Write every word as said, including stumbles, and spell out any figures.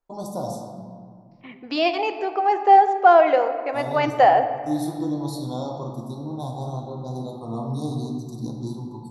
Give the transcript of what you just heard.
¿Cómo estás? Bien, ¿y tú cómo estás, Pablo? ¿Qué me Ay, cuentas? estoy súper emocionada porque tengo unas ganas locas de ir a Colombia y yo te quería pedir un poquito.